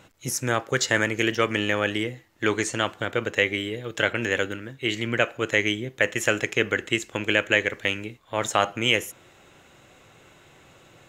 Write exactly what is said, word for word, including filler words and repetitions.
इसमें आपको छः महीने के लिए जॉब मिलने वाली है। लोकेशन आपको यहाँ पे बताई गई है उत्तराखंड देहरादून में। एज लिमिट आपको बताई गई है पैंतीस साल तक के अभ्यर्थी इस फॉर्म के लिए अप्लाई कर पाएंगे और साथ में एस